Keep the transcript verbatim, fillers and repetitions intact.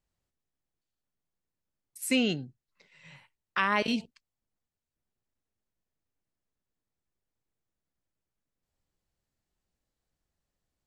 Sim. Aí,